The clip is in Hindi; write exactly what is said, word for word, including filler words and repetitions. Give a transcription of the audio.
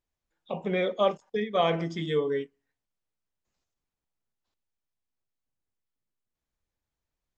अपने अर्थ से ही बाहर की चीजें हो गई।